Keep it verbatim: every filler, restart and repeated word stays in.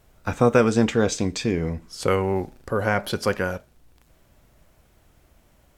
I thought that was interesting too. So perhaps it's like a